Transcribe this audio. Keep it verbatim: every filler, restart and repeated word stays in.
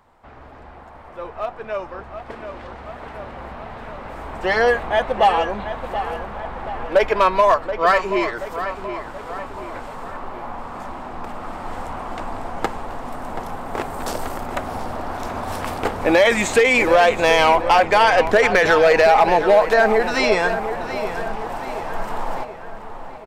So up and over, up and over, up and over, up and over. There at the bottom, at the bottom, at the bottom. Making my mark making right, my here. Mark, right, here. right here, right here. And as you see right now, I've got a tape measure laid out. I'm gonna walk down here to the end.